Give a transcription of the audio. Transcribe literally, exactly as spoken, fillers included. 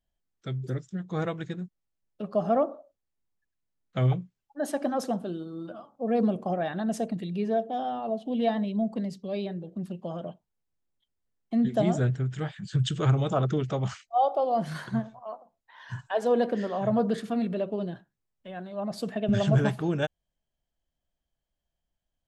طب جربت تروح القاهرة قبل كده؟ القاهرة. اه. أنا ساكن أصلا في ال- قريب من القاهرة، يعني أنا ساكن في الجيزة، فعلى طول يعني ممكن أسبوعيا بكون في القاهرة. أنت؟ الجيزة انت بتروح عشان تشوف اهرامات على طول طبعا. آه طبعا. آه. عايز أقول لك إن الأهرامات بشوفها من البلكونة، يعني وأنا الصبح كده مش لما أطلع. بلكونة.